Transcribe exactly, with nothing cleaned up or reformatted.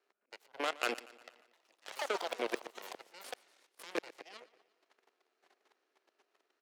format anti.